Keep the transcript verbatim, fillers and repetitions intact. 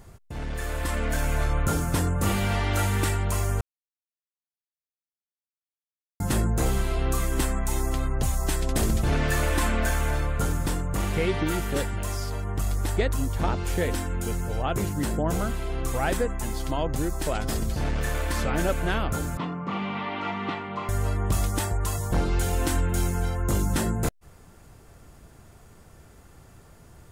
K B Fitness. Get in top shape with Pilates Reformer, private and small group classes. Sign up now.